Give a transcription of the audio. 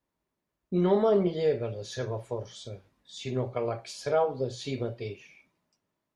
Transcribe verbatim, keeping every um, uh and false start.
No manlleva la seva força, sinó que l'extrau de si mateix.